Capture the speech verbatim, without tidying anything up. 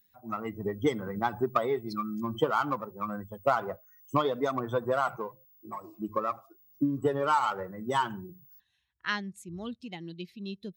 una legge del genere, in altri paesi non, non ce l'hanno perché non è necessaria. Noi abbiamo esagerato, noi, dico, la, in generale negli anni. Anzi, molti l'hanno definito